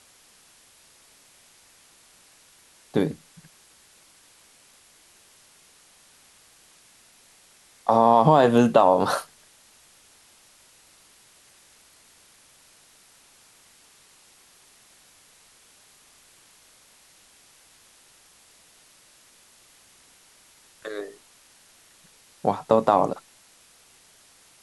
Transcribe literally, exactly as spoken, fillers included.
对，哦，后来不是倒了吗？嗯，哇，都倒了。